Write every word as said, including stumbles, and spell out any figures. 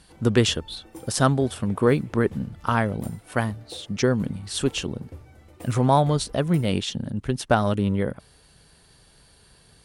The bishops, assembled from Great Britain, Ireland, France, Germany, Switzerland, and from almost every nation and principality in Europe,